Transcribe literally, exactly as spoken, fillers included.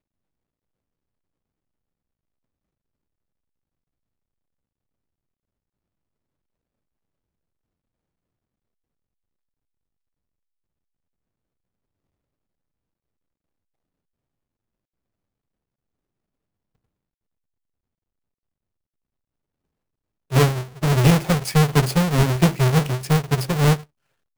Also jeden Tag zehn Prozent, also wirklich wirklich zehn Prozent, ne?